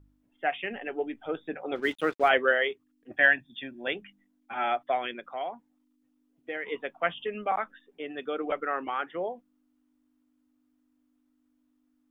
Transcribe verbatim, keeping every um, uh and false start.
session, and it will be posted on the Resource Library and Fair Institute link uh, following the call. There is a question box in the GoToWebinar module.